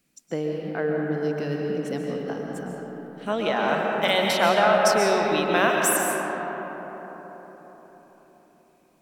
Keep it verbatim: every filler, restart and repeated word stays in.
They are a really good example of that, so Hell yeah, and shout out to Weedmaps.